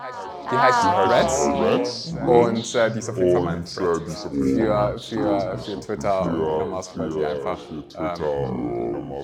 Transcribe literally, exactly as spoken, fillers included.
Die heißt Reds und äh, die ist auf jeden Fall mein Thread für, für, für Twitter und Musk, weil sie einfach ähm,